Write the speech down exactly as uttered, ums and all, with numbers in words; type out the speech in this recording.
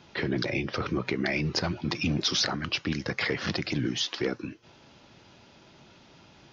können einfach nur gemeinsam und im Zusammenspiel der Kräfte gelöst werden.